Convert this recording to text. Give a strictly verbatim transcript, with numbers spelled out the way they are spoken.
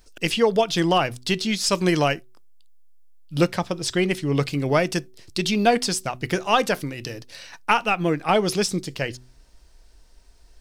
If you're watching live, did you suddenly like look up at the screen if you were looking away? Did did you notice that? Because I definitely did. At that moment, I was listening to Kate.